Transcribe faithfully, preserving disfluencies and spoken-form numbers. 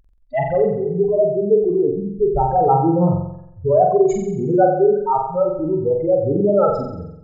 Account বন্ধ করার জন্য কোনো অতিরিক্ত টাকা লাগে না। দয়া করে শুধু মনে রাখবেন আপনার কোনো বকেয়া জরিমানা আছে কিনা।